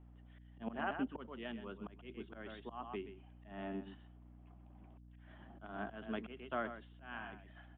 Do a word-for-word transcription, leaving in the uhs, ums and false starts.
And what happened towards the end was my gait was very sloppy, and uh, as my gait started to sag,